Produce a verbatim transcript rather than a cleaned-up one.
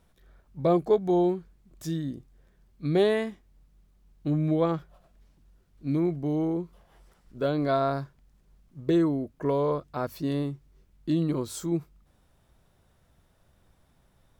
bankobo ti me umwa nubo danga bewu klo afin inyo su